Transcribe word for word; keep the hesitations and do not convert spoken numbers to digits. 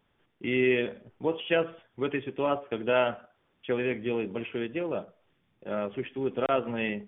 И вот сейчас в этой ситуации, когда человек делает большое дело, существуют разные